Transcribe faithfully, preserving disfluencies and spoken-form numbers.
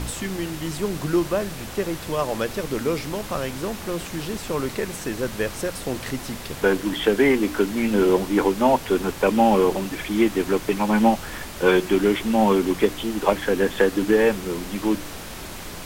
assument une vision globale du territoire en matière de logement, par exemple, un sujet sur lequel ses adversaires sont critiques. Ben, vous le savez, les communes environnantes, notamment euh, Ronde-du-Fliers, développent énormément euh, de logements euh, locatifs grâce à la C A deux B M euh, au niveau